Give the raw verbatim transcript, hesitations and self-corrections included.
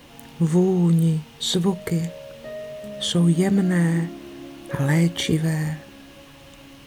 vůni, zvuky jsou jemné a léčivé.